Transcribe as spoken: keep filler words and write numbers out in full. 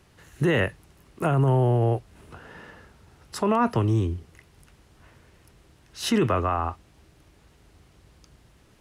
であのその後にシルバが